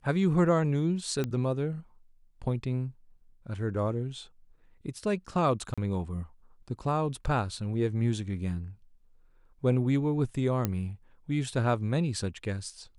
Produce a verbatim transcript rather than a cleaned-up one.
"Have you heard our news?" said the mother, pointing at her daughters. "It's like clouds coming over. The clouds pass and we have music again. When we were with the army, we used to have many such guests.